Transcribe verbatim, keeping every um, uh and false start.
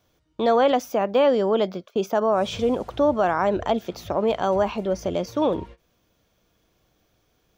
نوال السعداوي ولدت في سبعة وعشرين أكتوبر عام ألف وتسعمائة وواحد وثلاثين.